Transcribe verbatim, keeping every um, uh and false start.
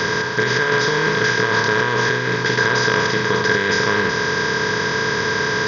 Besatzung sprach daraufhin Picasso auf die Porträts an.